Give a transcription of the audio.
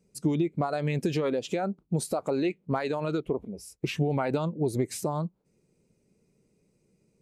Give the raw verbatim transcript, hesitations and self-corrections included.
Ezgulik monumenti joylashgan Mustaqillik maydonida turibmiz. Ushbu maydon O'zbekiston